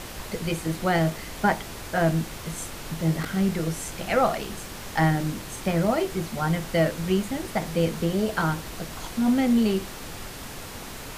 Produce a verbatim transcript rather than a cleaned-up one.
this as well, but um, the high dose steroids. Um, steroids is one of the reasons that they, they are commonly